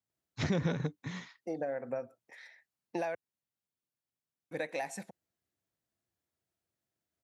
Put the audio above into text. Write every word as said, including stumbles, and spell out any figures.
Y la verdad, la verdad, era clases